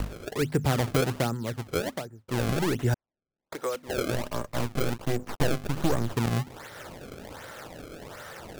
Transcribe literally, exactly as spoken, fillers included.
ægtepar, der fører det sammen, og så tror jeg faktisk, det er noget, at de har det godt over og gøre kulturarrangementer.